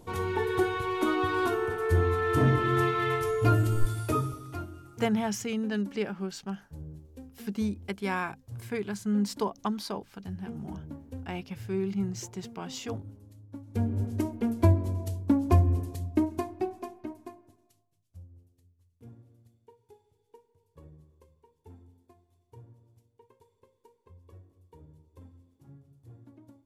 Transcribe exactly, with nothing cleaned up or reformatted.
Den her scene, den bliver hos mig, fordi at jeg føler sådan en stor omsorg for den her mor, og jeg kan føle hendes desperation.